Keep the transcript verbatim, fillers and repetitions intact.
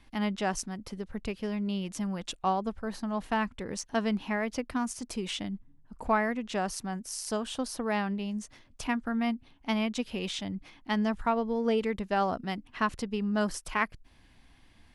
and adjustment to the particular needs in which all the personal factors of inherited constitution, acquired adjustments, social surroundings, temperament, and education, and their probable later development have to be most tactful.